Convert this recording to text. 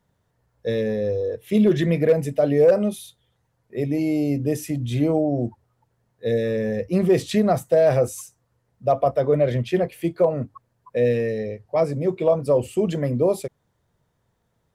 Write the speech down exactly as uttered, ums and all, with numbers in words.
é, filho de imigrantes italianos, ele decidiu é, investir nas terras da Patagônia Argentina, que ficam é, quase mil quilômetros ao sul de Mendoza,